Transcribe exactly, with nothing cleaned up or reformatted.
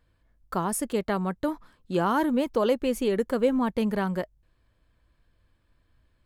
காசு கேட்டா மட்டும் யாருமே தொலைபேசி எடுக்கவே மாட்டேங்குறாங்க.